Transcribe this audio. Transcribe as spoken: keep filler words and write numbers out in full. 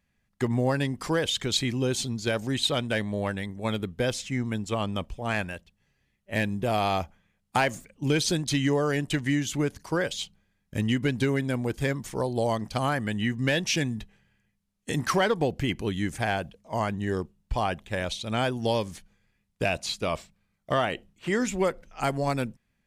Good morning, Chris, because he listens every Sunday morning, one of the best humans on the planet. And uh, I've listened to your interviews with Chris, and you've been doing them with him for a long time. And you've mentioned incredible people you've had on your podcast, and I love that stuff. All right, here's what I want to